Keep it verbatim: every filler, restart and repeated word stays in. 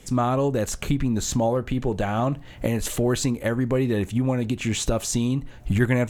model that's keeping the smaller people down, and it's forcing everybody that if you want to get your stuff seen, you're gonna have